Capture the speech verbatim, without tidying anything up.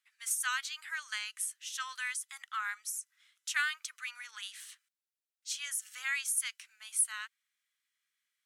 massaging her legs, shoulders, and arms, trying to bring relief. She is very sick, Mesa.